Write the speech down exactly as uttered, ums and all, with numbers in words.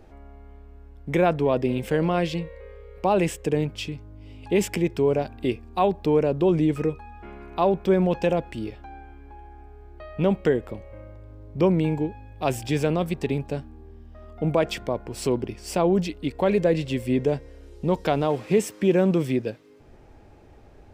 Graduada em enfermagem, palestrante, escritora e autora do livro Autoemoterapia. Não percam, domingo às dezenove e trinta, um bate-papo sobre saúde e qualidade de vida no canal Respirando Vida.